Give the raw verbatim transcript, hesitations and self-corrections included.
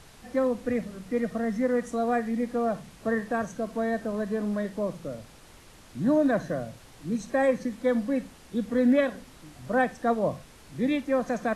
Хотел перефразировать слова великого пролетарского поэта Владимира Маяковского. Юноша, мечтающий кем быть, и пример брать с кого? Берите его со старта.